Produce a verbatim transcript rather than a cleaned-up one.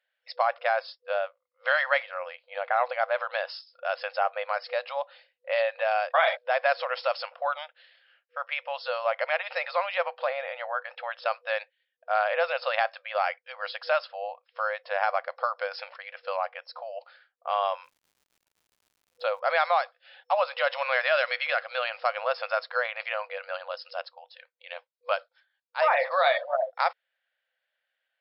these podcasts uh, very regularly. You know, like I don't think I've ever missed uh, since I've made my schedule, and uh, right. that that sort of stuff's important for people. So, like, I mean, I do think as long as you have a plan and you're working towards something, uh, it doesn't necessarily have to be like uber successful for it to have like a purpose and for you to feel like it's cool. Um, so, I mean, I'm not, I wasn't judging one way or the other. I mean, if you get like a million fucking listens, that's great. And if you don't get a million listens, that's cool too. You know, but I, right, right, right. I've